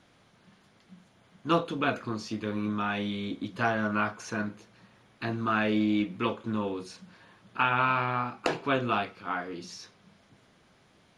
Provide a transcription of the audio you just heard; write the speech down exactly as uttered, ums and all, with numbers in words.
Not too bad considering my Italian accent and my blocked nose. Uh, I quite like Iris.